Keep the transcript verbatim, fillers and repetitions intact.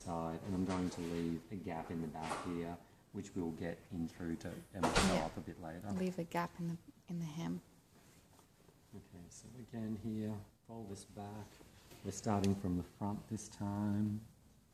side, and I'm going to leave a gap in the back here, which we'll get in through to um, show yeah. up a bit later. I'll leave a gap in the in the hem. Okay, so again here, fold this back. We're starting from the front this time.